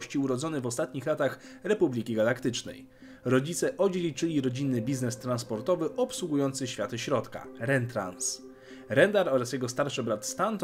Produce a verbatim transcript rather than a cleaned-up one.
urodzony w ostatnich latach Republiki Galaktycznej. Rodzice odziedziczyli rodzinny biznes transportowy obsługujący światy środka, Rentrans. Rendar oraz jego starszy brat Stanton